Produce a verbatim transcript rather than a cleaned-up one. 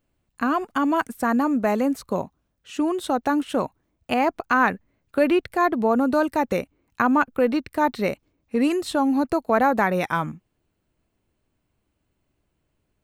ᱟᱢ ᱟᱢᱟᱜ ᱥᱟᱱᱟᱢ ᱵᱮᱞᱮᱱᱥ ᱠᱚ ᱥᱩᱱ ᱥᱚᱛᱟᱝᱥᱚ ᱮᱯ ᱟᱨ ᱠᱨᱮᱰᱤᱴ ᱠᱟᱨᱰ ᱵᱚᱱᱚᱫᱚᱞ ᱠᱟᱛᱮ ᱟᱢᱟᱜ ᱠᱨᱮᱰᱤᱴ ᱠᱟᱨᱰ ᱨᱮ ᱨᱤᱱ ᱥᱚᱝᱦᱚᱛ ᱠᱚᱨᱟᱣ ᱫᱟᱲᱮᱭᱟᱜ ᱟᱢ ᱾